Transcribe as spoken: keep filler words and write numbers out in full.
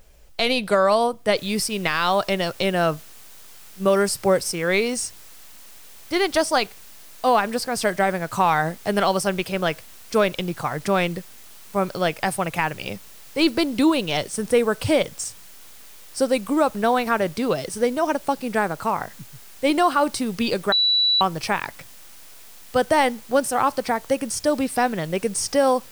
any girl that you see now in a in a motorsport series didn't just like, oh, I'm just gonna start driving a car, and then all of a sudden became like joined IndyCar, joined from like F one Academy. They've been doing it since they were kids. So they grew up knowing how to do it. So they know how to fucking drive a car. They know how to be aggressive on the track. But then once they're off the track, they can still be feminine. They can still